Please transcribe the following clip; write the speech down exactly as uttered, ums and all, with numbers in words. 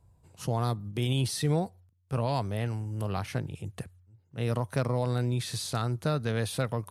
suona benissimo, però a me non, non lascia niente. Il rock and roll anni sessanta deve essere qualcosa